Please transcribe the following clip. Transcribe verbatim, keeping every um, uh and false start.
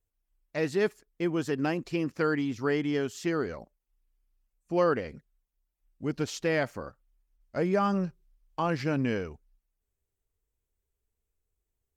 as if it was a nineteen thirties radio serial, flirting with a staffer, a young ingenue.